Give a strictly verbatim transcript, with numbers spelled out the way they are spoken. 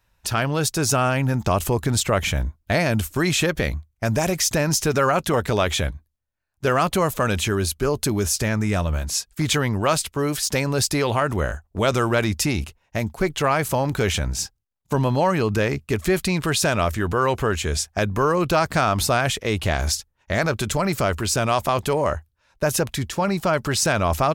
Timeless design and thoughtful construction, and free shipping, and that extends to their outdoor collection. Their outdoor furniture is built to withstand the elements, featuring rust-proof stainless steel hardware, weather-ready teak, and quick-dry foam cushions. For Memorial Day, get fifteen percent off your Burrow purchase at burrow dot com slash acast, and up to twenty-five percent off outdoor. That's up to twenty-five percent off outdoor.